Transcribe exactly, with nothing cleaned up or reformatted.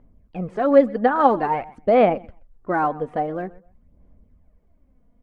"And so is the dog, I expect," growled the sailor.